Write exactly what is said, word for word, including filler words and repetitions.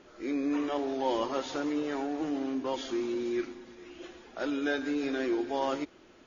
إن الله سميع بصير الذين يظاهرون